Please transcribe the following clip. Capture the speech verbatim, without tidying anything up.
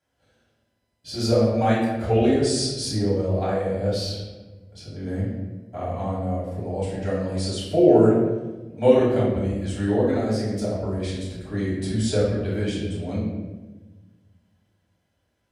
This is uh, Mike Colias, C O L I A S, that's a new name, uh, on, uh, from the Wall Street Journal. He says, Ford Motor Company is reorganizing its operations to create two separate divisions. One